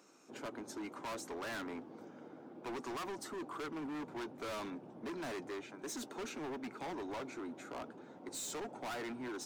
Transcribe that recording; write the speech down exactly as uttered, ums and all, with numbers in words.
truck until you cross the Laramie. But with the Level two equipment group, with um, Midnight Edition, this is pushing what would be called a luxury truck. It's so quiet in here. The